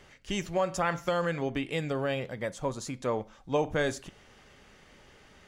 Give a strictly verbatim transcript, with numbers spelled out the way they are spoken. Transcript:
Keith One Time Thurman will be in the ring against Josecito Lopez.